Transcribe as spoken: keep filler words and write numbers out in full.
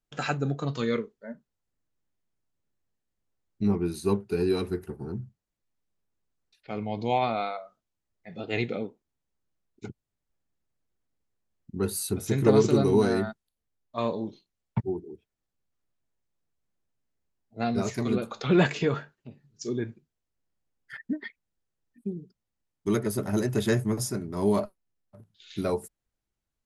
حد ممكن اطيره، فاهم؟ ما بالظبط هي دي بقى الفكرة، فاهم. فالموضوع آه، هيبقى غريب قوي. بس بس انت الفكرة برضو اللي هو مثلا ايه. اه اقول. قول قول. لا أنا لا نسيت اقول كمل. لك، كنت اقول لك ايه بس قول انت. بقول لك أصلا، هل انت شايف مثلا ان هو لو